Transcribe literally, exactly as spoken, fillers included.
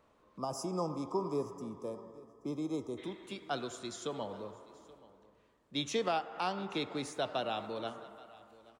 Ma se non vi convertite, perirete tutti allo stesso modo. Diceva anche questa parabola: